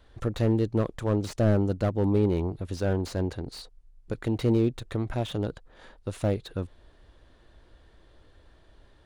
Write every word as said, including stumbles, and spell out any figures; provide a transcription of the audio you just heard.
pretended not to understand the double meaning of his own sentence, but continued to compassionate the fate of